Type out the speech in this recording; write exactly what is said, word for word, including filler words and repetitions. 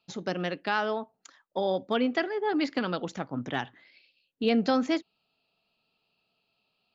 supermercado o por internet a mí es que no me gusta comprar. Y entonces